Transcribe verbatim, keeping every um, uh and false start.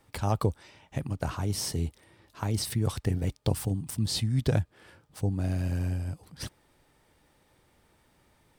Chicago hat man den heißen, heißfeuchten Wetter vom, vom Süden, vom äh,